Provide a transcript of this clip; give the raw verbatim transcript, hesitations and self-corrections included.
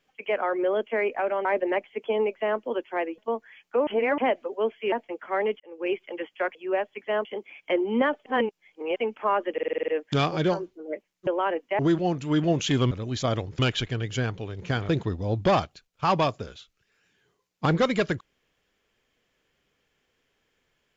to get our military out on the Mexican example, to try the people. Go ahead, but we'll see death and carnage and waste and destruction U S exemption and nothing, anything positive. No, I don't. A lot of death. We won't. We won't see them. At least I don't. Mexican example in Canada. I think we will. But how about this? I'm going to get the